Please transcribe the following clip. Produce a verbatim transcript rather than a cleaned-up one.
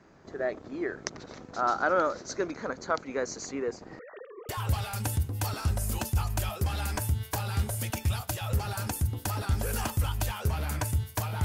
to that gear. Uh, I don't know, it's going to be kind of tough for you guys to see this.